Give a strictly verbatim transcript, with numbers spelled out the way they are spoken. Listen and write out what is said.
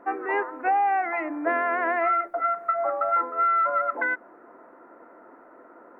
This very night.